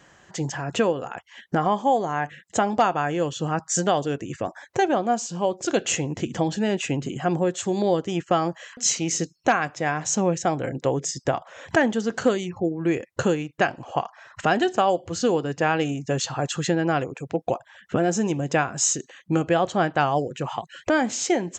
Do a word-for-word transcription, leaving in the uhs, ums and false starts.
警察就来，然后后来张爸爸也有说他知道这个地方，代表那时候这个群体同性恋群体他们会出没的地方，其实大家社会上的人都知道，但就是刻意忽略刻意淡化，反正就只要不是我的家里的小孩出现在那里我就不管，反正是你们家的事，你们不要出来打扰我就好。当然现